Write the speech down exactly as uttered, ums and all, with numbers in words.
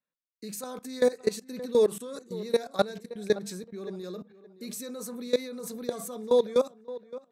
X artı y eşittir iki doğrusu. Yine analitik düzlemi çizip yorumlayalım. X yerine sıfır, y yerine sıfır yazsam ne oluyor?